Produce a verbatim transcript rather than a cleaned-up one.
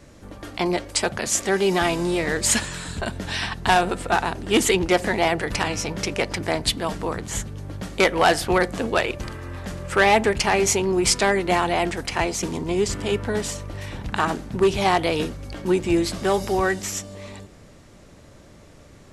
And it took us thirty-nine years of uh, using different advertising to get to bench billboards. It was worth the wait. For advertising, we started out advertising in newspapers. Um, we had a, we've used billboards.